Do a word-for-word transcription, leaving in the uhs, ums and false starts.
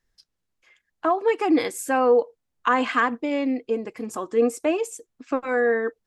Oh my goodness. So I had been in the consulting space for